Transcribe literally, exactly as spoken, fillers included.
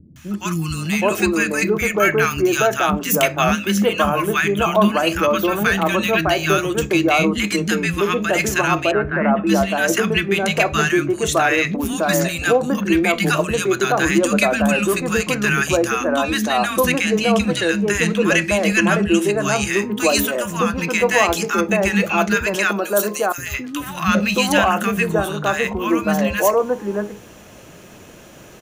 और उन्होंने लूफी को एक पेड़ पर टांग दिया था, जिसके बाद में सेलिना और व्हाइट लॉर्ड दोनों ही आपस में फाइट करने के तैयार हो चुके थे। लेकिन तभी वहाँ पर एक शराबी आता है जो सेलिना से अपने बेटे के बारे में पूछता है। वो सेलिना को अपने बेटे का हुलिया बताता है, जो कि बिल्कुल लूफी क्वाई की तरह ही था। तो मिस सेलिना उससे कहती है कि मुझे लगता है तुम्हारे बेटे का नाम लूफी क्वाई है। तो ये सुनकर वो आदमी कहता है कि आपके कहने का मतलब है कि आपने उसे देखा है। तो वो आदमी ये जानकर काफी खुश होता है और वो मिस सेलिना